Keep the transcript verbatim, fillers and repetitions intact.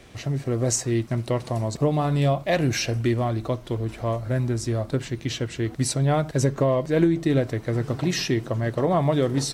Semmiféle veszélyt nem tartalmaz. Románia erősebbé válik attól, hogyha rendezi a többség-kisebbség viszonyát. Ezek az előítéletek, ezek a klissék, amelyek a román-magyar viszony